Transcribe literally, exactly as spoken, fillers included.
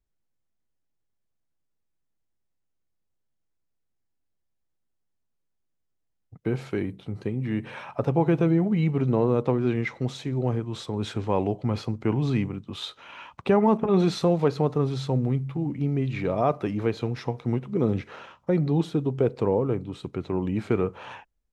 Perfeito, entendi. Até porque também o híbrido, né? Talvez a gente consiga uma redução desse valor começando pelos híbridos. Porque é uma transição, vai ser uma transição muito imediata e vai ser um choque muito grande. A indústria do petróleo, a indústria petrolífera,